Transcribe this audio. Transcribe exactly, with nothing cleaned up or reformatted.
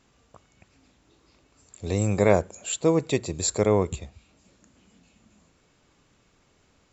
ленинград что вы тетя без караоке